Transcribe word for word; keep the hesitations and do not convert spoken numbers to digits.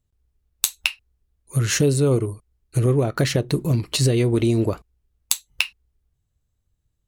Orushozi oru nirwo rwakashatu omu kukiza y'oburingwa.